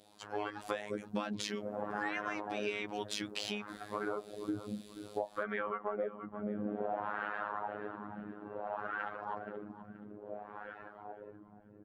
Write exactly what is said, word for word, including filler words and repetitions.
It's one thing, but to really be able to keep